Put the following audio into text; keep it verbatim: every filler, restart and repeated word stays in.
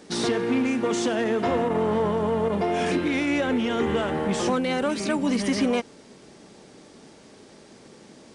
Σε πλήγωσα εγώ, ή αν η αγάπη σου... Ο νεαρός τραγουδιστής είναι